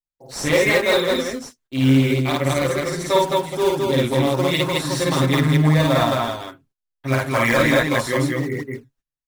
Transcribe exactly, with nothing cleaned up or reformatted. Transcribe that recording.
seria tal vez, y a pesar de que está un poquito del formato viejo, sí se mantiene muy a la, a la claridad y la actuación que,